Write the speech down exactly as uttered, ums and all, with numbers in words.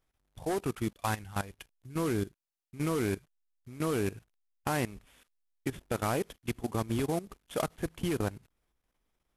Prototypeinheit null null null eins ist bereit, die Programmierung zu akzeptieren.